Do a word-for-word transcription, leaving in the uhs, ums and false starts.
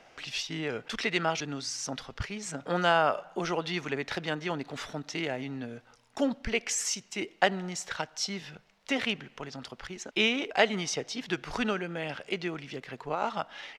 simplifier euh, toutes les démarches de nos entreprises. On a aujourd'hui, vous l'avez très bien dit, on est confronté à une complexité administrative terrible pour les entreprises. Et à l'initiative de Bruno Le Maire et de Olivia Grégoire,